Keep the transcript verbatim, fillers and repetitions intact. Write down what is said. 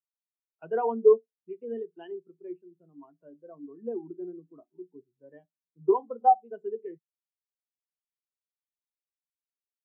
ಅದರ ಒಂದು ನಿಟ್ಟಿನಲ್ಲಿ ಪ್ಲಾನಿಂಗ್ ಪ್ರಿಪರೇಷನ್ಸ್ ಅನ್ನು ಮಾಡ್ತಾ ಇದ್ದಾರೆ. ಒಂದು ಒಳ್ಳೆ ಹುಡುಗನನ್ನು ಕೂಡ ಹುಡುಕೋತಿದ್ದಾರೆ. ಡ್ರೋಮ್ ಪ್ರತಾಪ್ ಈಗ ಸದ್ಯಕ್ಕೆ